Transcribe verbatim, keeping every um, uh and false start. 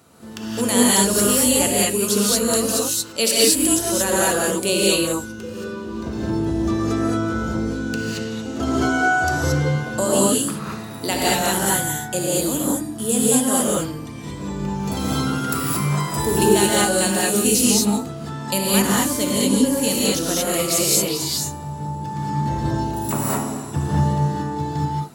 Una analogía de algunos cuentos escritos por Álvaro Luqueiro. Hoy, la campana, el león y el ladrón. Publicado en Catolicismo en marzo de mil novecientos cuarenta y seis.